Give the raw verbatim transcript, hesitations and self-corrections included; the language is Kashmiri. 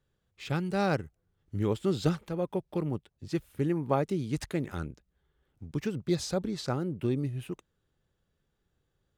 شاندار! مےٚ اوس نہٕ زانٛہہ توقع کوٚرمت ز فلم واتہ یتھ کٔنۍ اند۔ بہٕ چھس بے صبری سان دویمہ حصک